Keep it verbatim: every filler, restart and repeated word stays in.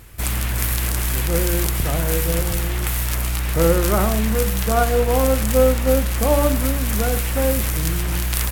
Around the die was the, the corners that facing